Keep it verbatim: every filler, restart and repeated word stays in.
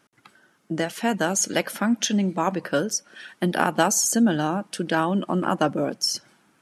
Their feathers lack functioning barbicels and are thus similar to down on other birds.